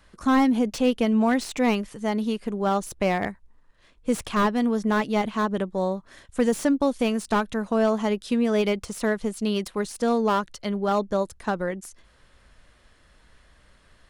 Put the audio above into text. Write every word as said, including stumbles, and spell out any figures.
The climb had taken more strength than he could well spare. His cabin was not yet habitable, for the simple things Doctor Hoyle had accumulated to serve his needs were still locked in well-built cupboards.